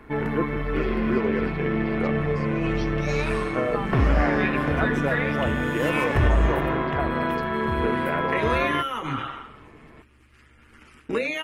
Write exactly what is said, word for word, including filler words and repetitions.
This is really entertaining stuff. Uh, how did that like ever talent? Liam! Liam!